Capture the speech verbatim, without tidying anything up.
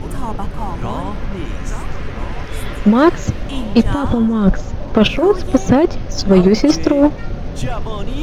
Макс и папа Макс пошел спасать свою сестру.